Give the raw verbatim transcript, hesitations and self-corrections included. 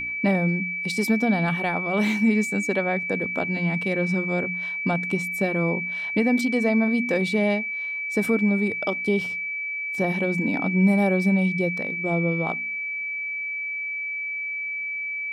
Nevím, ještě jsme to nenahrávali, takže jsem se dala, jak to dopadne, nějaký rozhovor matky s dcerou. Mně tam přijde zajímavý to, že se furt mluví o těch, co je hrozný, o nenarozených dětech, bla, bla, bla.